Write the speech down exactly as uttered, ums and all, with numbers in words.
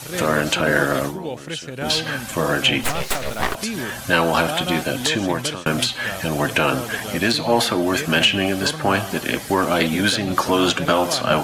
our entire uh, roller surface for our G T A. Now we'll have to do that two more times and we're done. It is also worth mentioning at this point that if were I using closed belts, I